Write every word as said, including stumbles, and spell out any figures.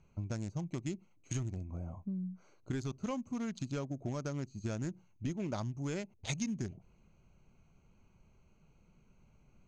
당당의 성격이 규정이 된 거예요. 음. 그래서 트럼프를 지지하고 공화당을 지지하는 미국 남부의 백인들